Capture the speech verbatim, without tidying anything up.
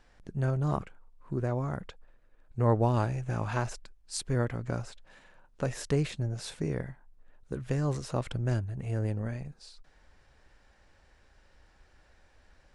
that know not who thou art, nor why thou hast, spirit august, thy station in the sphere that veils itself to men in alien rays.